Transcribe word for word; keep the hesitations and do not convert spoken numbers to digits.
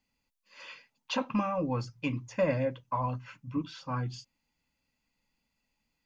Chapman was interred at Brookside Cemetery.